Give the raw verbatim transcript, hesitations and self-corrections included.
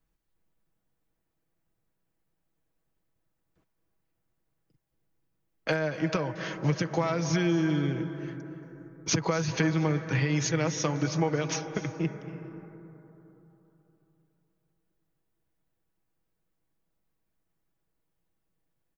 É, então, você quase. Você quase fez uma reencenação desse momento.